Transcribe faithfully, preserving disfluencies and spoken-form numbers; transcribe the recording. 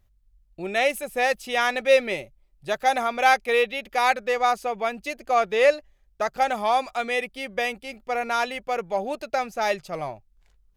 उन्नैस सए छिआनबेमे जखन हमरा क्रेडिट कार्ड देबासँ वञ्चित कऽ देल तखन हम अमेरिकी बैंकिंग प्रणाली पर बहुत तमसायल छलहुँ।